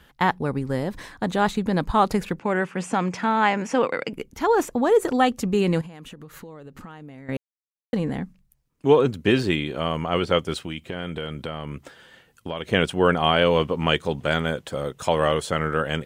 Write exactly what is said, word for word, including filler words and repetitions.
at Where We Live. Uh, Josh, you've been a politics reporter for some time. So tell us, what is it like to be in New Hampshire before the primary? Sitting there. Well, it's busy. Um, I was out this weekend, and um, a lot of candidates were in Iowa, but Michael Bennet, uh, Colorado senator, and